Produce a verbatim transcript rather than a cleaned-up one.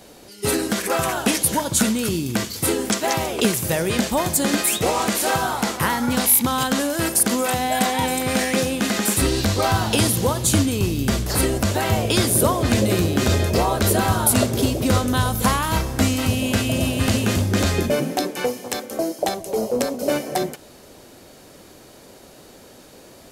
It's what you need. It's very important. Water. And your smile looks great. Is what you need. Is all you need. Water. To keep your mouth happy.